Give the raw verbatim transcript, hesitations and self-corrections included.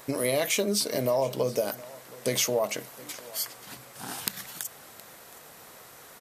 reactions, and I'll upload that. Thanks for watching.